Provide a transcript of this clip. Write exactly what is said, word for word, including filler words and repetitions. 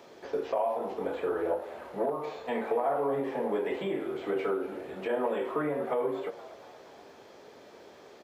that softens the material, works in collaboration with the heaters, which are generally pre and post